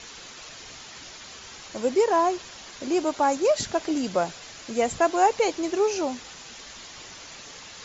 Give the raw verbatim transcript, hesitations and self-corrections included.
Выбирай. Либо поешь, как либо, я с тобой опять не дружу.